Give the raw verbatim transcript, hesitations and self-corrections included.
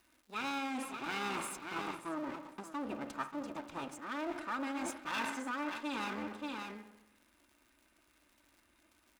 Yes, yes, cried the former, as though he were talking to the pigs. I'm coming as fast as I can, can.